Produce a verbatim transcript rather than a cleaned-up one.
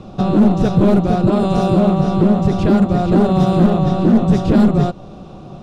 چه کربلا چه کربلا چه کربلا